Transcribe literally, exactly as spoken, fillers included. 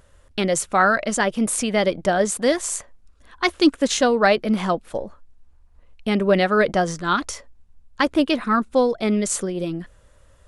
And as far as I can see that it does this, I think the show right and helpful. And whenever it does not, I think it harmful and misleading.